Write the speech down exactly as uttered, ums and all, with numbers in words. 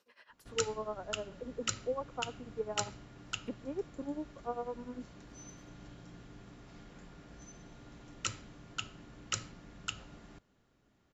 zur, äh, im, im Ohr quasi der Gebetsruf, ähm,